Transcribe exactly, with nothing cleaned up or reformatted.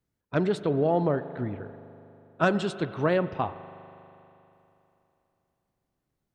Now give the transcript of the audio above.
I'm just a Walmart greeter. I'm just a grandpa.